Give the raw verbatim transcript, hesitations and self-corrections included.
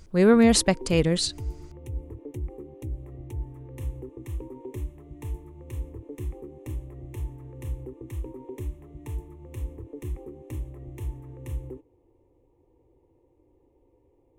We were mere spectators.